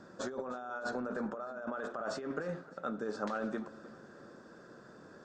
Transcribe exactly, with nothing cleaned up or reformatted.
Sigo con la segunda temporada de Amar es para siempre, antes Amar en tiempo